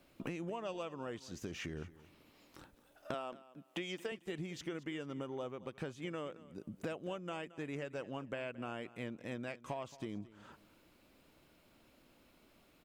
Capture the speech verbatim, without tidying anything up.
He won eleven races this year. Um, do you think that he's going to be in the middle of it? Because, you know, that one night that he had that one bad night, and, and that cost him